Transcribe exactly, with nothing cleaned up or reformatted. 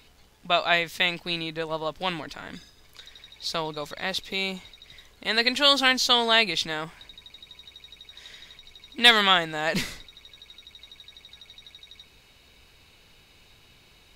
But I think we need to level up one more time. So we'll go for S P. And the controls aren't so laggish now. Never mind that.